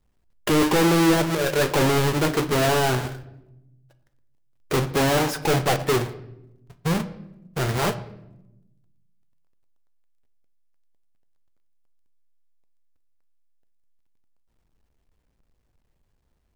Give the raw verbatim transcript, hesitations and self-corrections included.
¿qué comida me recomienda que pueda que puedas compartir? ¿Mm? Ajá.